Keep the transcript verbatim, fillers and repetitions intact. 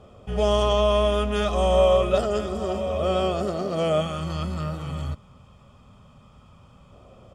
بان عالم